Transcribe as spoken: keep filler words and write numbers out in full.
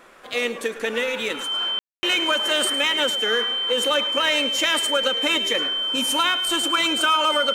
into Canadians. Dealing with this minister is like playing chess with a pigeon. He flaps his wings all over the